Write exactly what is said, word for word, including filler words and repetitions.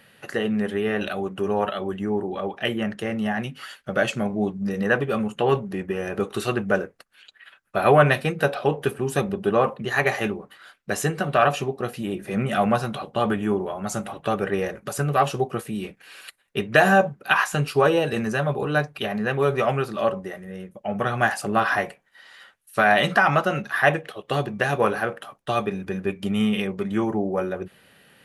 هتلاقي إن الريال أو الدولار أو اليورو أو أيًا كان يعني ما بقاش موجود، لإن ده بيبقى مرتبط ب ب باقتصاد البلد. فهو إنك أنت تحط فلوسك بالدولار دي حاجة حلوة، بس أنت ما تعرفش بكرة في إيه، فاهمني؟ أو مثلًا تحطها باليورو أو مثلًا تحطها بالريال، بس أنت ما تعرفش بكرة في إيه. الدهب أحسن شوية، لإن زي ما باقول لك يعني زي ما باقول لك دي عملة الأرض، يعني عمرها ما هيحصل لها حاجة. فأنت عامةً حابب تحطها بالدهب والّا حابب تحطها بال بال بالجنيه باليورو والّا بال